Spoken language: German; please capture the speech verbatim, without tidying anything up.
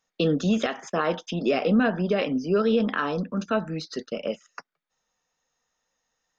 In dieser Zeit fiel er immer wieder in Syrien ein und verwüstete es.